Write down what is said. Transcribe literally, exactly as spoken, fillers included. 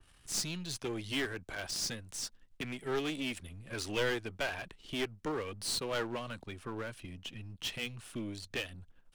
It seemed as though a year had passed since, in the early evening, as Larry the Bat, he had burrowed so ironically for refuge in Chang Foo's den